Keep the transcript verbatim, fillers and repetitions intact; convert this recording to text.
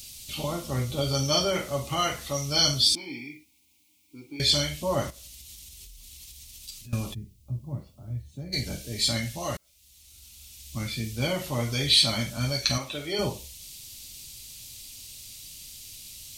Forth, does another apart from them say that they shine forth? Devotee, of course, I say that they shine forth. I say, therefore they shine on account of you.